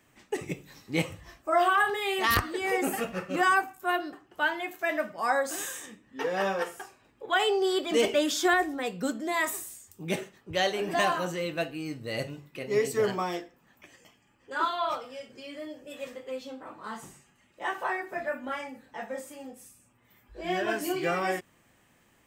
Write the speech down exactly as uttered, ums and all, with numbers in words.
Yeah. For how many years you are from family friend of ours? Yes. Why need invitation? My goodness. G galing na ako sa ibang event. Here's your mic. No, you, you didn't need invitation from us. You're a family friend of mine ever since. Yeah, yes, New Year.